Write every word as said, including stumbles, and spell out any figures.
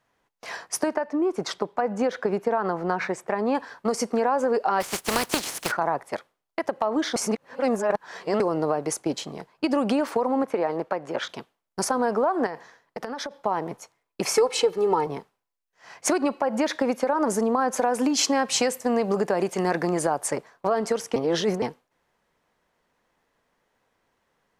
Стоит отметить, что поддержка ветеранов в нашей стране носит не разовый, а систематический характер. Это повышенный уровень пенсионного обеспечения и другие формы материальной поддержки. Но самое главное – это наша память и всеобщее внимание. Сегодня поддержкой ветеранов занимаются различные общественные благотворительные организации, волонтерские жизни.